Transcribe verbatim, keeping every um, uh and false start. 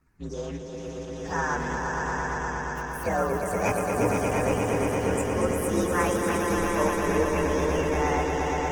Um, so, so that's the